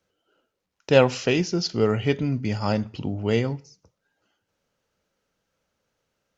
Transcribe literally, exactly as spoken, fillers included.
Their faces were hidden behind blue veils.